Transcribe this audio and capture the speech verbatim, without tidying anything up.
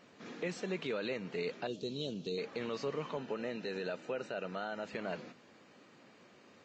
Es el equivalente al teniente en los otros componentes de la Fuerza Armada Nacional.